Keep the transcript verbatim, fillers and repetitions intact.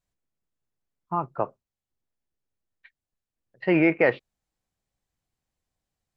हाँ कप। अच्छा ये क्या?